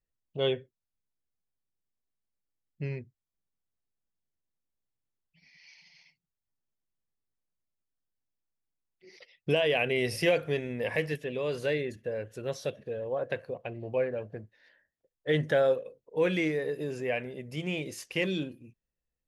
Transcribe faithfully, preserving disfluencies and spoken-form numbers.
ايوه. امم. لا يعني سيبك من حته اللي هو ازاي ت- تنسق وقتك على الموبايل او كده. انت قول لي، يعني اديني سكيل